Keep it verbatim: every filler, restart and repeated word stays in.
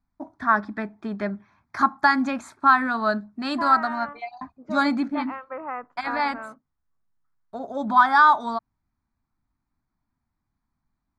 Çok takip ettiydim. Kaptan Jack Sparrow'un. Neydi o adamın adı Ha, ya? Johnny Johnny Depp'le Depp'in. Amber Heard Evet. aynen. O, o bayağı olay.